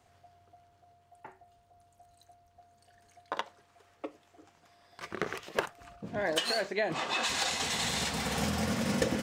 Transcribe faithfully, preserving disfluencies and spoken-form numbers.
Alright, let's try this again.